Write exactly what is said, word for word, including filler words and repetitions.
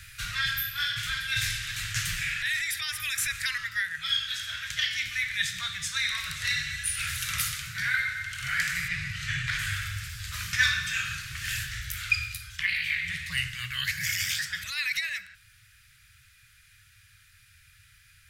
Anything's possible except Conor McGregor. Uh, this, uh, this guy keep leaving this fucking sleeve on the table. Uh, you heard? All right. I'm killing too. Just playing, little dog. Delilah, get him.